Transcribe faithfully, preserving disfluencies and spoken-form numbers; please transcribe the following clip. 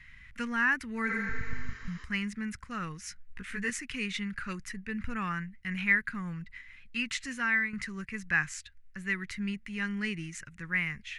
The lads wore the plainsmen's clothes, but for this occasion coats had been put on and hair combed, each desiring to look his best, as they were to meet the young ladies of the ranch.